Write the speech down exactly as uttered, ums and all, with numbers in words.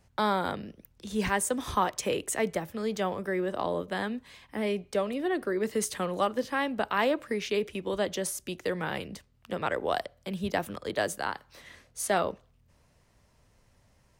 Um, he has some hot takes. I definitely don't agree with all of them, and I don't even agree with his tone a lot of the time, but I appreciate people that just speak their mind no matter what, and he definitely does that. So